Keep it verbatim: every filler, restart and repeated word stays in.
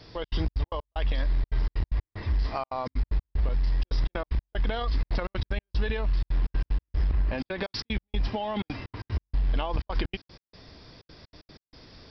questions as well. I can't. Um, but just, you know, check it out. Tell me what you think of this video. And check out Steve Means Forum and all the fucking